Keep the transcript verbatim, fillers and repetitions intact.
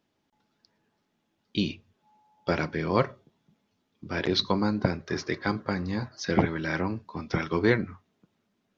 Y, para peor, varios comandantes de campaña se rebelaron contra el gobierno.